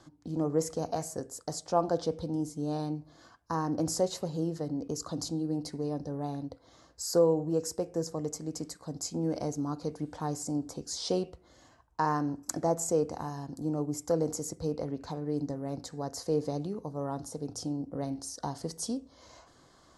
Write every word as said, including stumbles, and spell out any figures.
you know, riskier assets. A stronger Japanese yen um, and search for haven is continuing to weigh on the rand. So we expect this volatility to continue as market repricing takes shape. Um, that said, um, you know, we still anticipate a recovery in the rand towards fair value of around seventeen rand fifty.